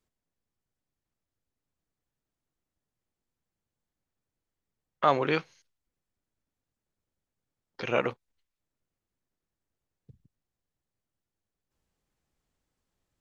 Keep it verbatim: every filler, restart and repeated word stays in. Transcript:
Ah, murió. Qué raro.